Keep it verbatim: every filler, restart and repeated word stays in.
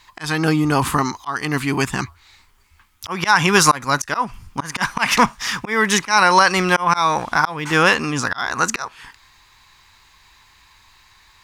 as I know you know from our interview with him. Oh, yeah, he was like, let's go. Let's go. Like, we were just kind of letting him know how, how we do it, and he's like, all right, let's go.